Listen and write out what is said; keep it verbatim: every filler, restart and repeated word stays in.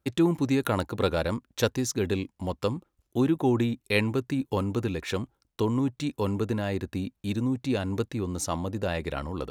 ഏറ്റവും പുതിയ കണക്ക് പ്രകാരം ഛത്തീസ്ഗഡിൽ മൊത്തം ഒരു കോടി എൺപത്തി ഒമ്പത് ലക്ഷം തൊണ്ണൂറ്റി ഒമ്പതിനായിരത്തി ഇരുന്നൂറ്റി അമ്പത്തിയൊന്ന് സമ്മതിദായകരാണുള്ളത്.